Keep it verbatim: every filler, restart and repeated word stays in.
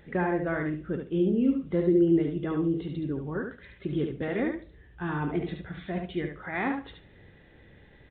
God has already put in you doesn't mean that you don't need to do the work to get better um, and to perfect your craft.